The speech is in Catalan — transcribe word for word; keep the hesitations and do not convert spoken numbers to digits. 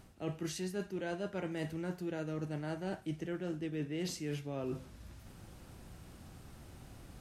El procés d'aturada permet una aturada ordenada i treure el D V D si es vol.